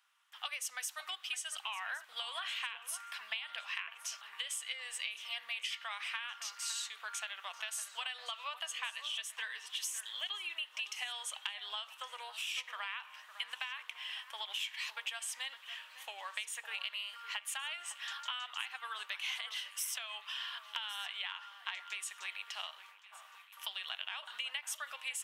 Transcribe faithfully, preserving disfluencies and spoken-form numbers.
Okay, so my sprinkled pieces are Lola Hat's Commando Hat. This is a handmade straw hat. Super excited about this. What I love about this hat is just there is just little unique details. I love the little strap in the back, the little strap adjustment for basically any head size. Um, I have a really big head, so uh, yeah, I basically need to fully let it out. The next sprinkle piece